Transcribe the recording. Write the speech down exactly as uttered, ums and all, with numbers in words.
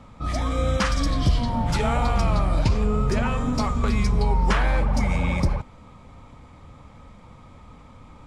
Yeah, damn, Papa, you a rag weed.